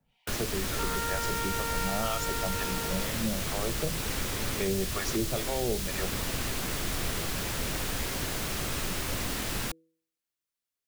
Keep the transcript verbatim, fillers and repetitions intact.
que te, que te quedas el tiempo con nada, se cambia el dueño y todo esto, eh, pues sí es algo medio